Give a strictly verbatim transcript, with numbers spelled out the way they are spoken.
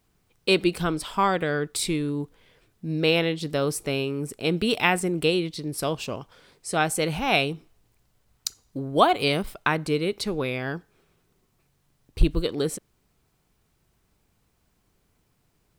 it becomes harder to manage those things and be as engaged in social. So I said, hey, what if I did it to where people could listen?